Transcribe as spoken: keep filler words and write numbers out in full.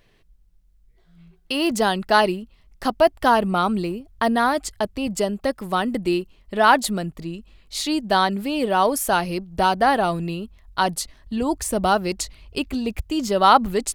ਇਹ ਜਾਣਕਾਰੀ ਖਪਤਕਾਰ ਮਾਮਲੇ, ਅਨਾਜ ਅਤੇ ਜਨਤਕ ਵੰਡ ਦੇ ਰਾਜ ਮੰਤਰੀ ਸ਼੍ਰੀ ਦਾਨਵੇ ਰਾਓਸਾਹੇਬ ਦਾਦਾਰਾਓ ਨੇ ਅੱਜ ਲੋਕ ਸਭਾ ਵਿੱਚ ਇੱਕ ਲਿਖਤੀ ਜਵਾਬ ਵਿੱਚ ਦਿੱਤੀ।